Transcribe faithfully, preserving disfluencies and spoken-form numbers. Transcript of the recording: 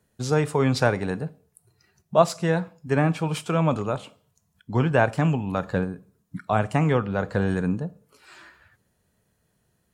zayıf oyun sergiledi. Baskıya direnç oluşturamadılar. Golü de erken buldular, kale, erken gördüler kalelerinde.